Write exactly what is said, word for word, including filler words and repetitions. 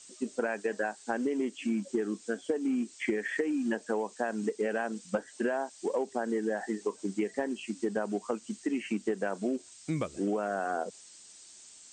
پراگەداخانێکی تێروتەسەلی کێشەی نەتەوەکان لە ئێران بەسترا و ئەو پانێلە حیزبە کوردیەکانیشی تێدا بوو، خەڵکی تریشی تێدا بوو و